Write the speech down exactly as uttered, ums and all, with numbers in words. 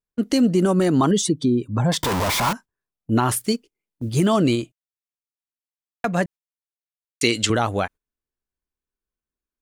अंतिम दिनों में मनुष्य की भ्रष्ट दशा, नास्तिक, घिनौनी से जुड़ा हुआ है।